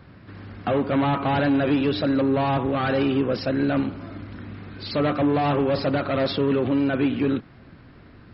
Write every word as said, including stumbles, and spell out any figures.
أو كما قال النبي صلى الله عليه وسلم صدق الله وصدق رسوله النبي